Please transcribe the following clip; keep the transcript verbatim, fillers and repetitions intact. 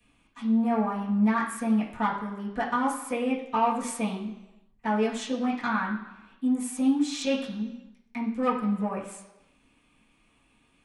I know I am not saying it properly, but I'll say it all the same, Alyosha went on, in the same shaking and broken voice.